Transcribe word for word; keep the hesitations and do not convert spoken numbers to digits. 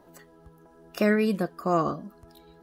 Carry the call.